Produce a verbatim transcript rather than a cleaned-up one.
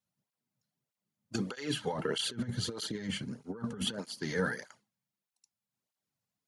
The Bayswater Civic Association represents the area.